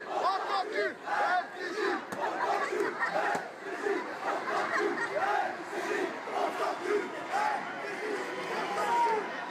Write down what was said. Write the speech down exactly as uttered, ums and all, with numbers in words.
Atatürk herkesin! Atatürk herkesin! Atatürk herkesin!